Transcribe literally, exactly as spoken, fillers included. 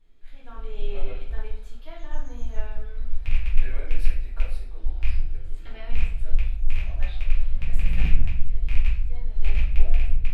Après, dans les, ah ouais. dans les petits cas, là, mais... Euh... Mais ouais, mais ça a été cassé comme beaucoup de choses. Ah bah oui, c'est ça.